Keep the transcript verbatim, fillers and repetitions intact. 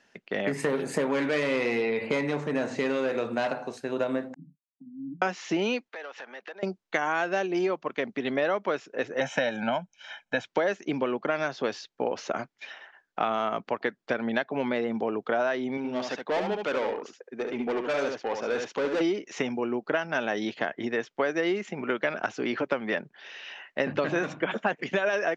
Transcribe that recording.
Que, se, se vuelve genio financiero de los narcos, seguramente. Ah, sí, pero se meten en cada lío, porque primero, pues, es, es él, ¿no? Después involucran a su esposa, uh, porque termina como media involucrada ahí, no, no sé, sé cómo, cómo, pero de, involucra a la esposa. Después de ahí se involucran a la hija, y después de ahí se involucran a su hijo también. Entonces, al final,